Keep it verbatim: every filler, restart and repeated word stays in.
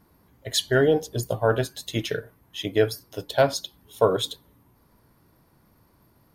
Experience is the hardest teacher. She gives the test first